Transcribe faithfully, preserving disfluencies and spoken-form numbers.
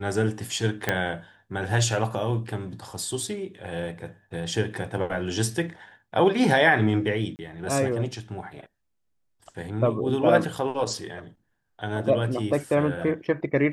نزلت في شركة ملهاش علاقة قوي كان بتخصصي، آه، كانت شركة تبع اللوجيستيك، او ليها يعني من بعيد يعني، بس ما ايوه. كانتش طموحي يعني. فاهمني؟ طب انت ودلوقتي خلاص يعني. انا محتاج دلوقتي محتاج في تعمل شيفت كارير